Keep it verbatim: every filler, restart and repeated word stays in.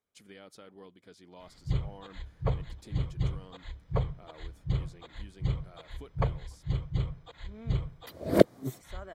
of the outside world because he lost his arm and continued to drum uh, with using using uh, foot pedals. Mm. I saw that.